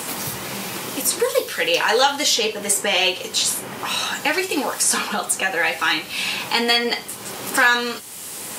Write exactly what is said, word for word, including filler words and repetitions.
it's really pretty. I love the shape of this bag. It's just, oh, everything works so well together, I find. And then from